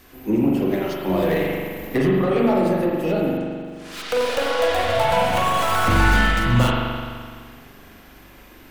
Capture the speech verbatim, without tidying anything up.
Ni mucho menos como debería. Es un problema desde hace muchos años.